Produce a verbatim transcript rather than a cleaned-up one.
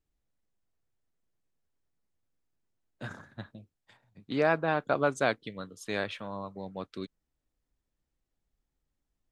E a da Kawasaki, mano, você acha uma, uma moto